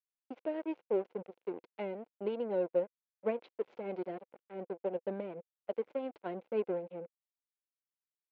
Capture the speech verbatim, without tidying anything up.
He spurred his horse in pursuit, and, leaning over, wrenched the standard out of the hands of one of the men, at the same time sabring him.